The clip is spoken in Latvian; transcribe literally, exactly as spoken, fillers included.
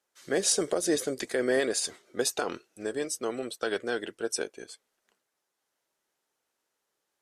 Mēs esam pazīstami tikai mēnesi, bez tam neviens no mums tagad negrib precēties.